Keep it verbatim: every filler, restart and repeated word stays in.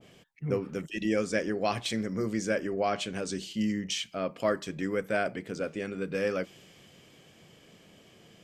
the the videos that you're watching, the movies that you're watching has a huge uh, part to do with that because at the end of the day, like